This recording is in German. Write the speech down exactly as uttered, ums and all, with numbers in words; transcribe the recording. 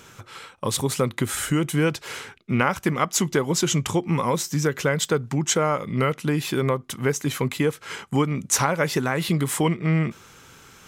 aus Russland geführt wird. Nach dem Abzug der russischen Truppen aus dieser Kleinstadt Bucha, nördlich, nordwestlich von Kiew, wurden zahlreiche Leichen gefunden.